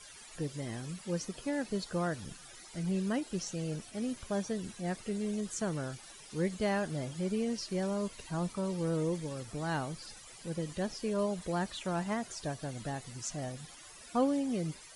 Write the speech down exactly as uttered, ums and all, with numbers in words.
Goodman was the care of his garden, and he might be seen any pleasant afternoon in summer, rigged out in a hideous yellow calico robe or blouse, with a dusty old black straw hat stuck on the back of his head, hoeing in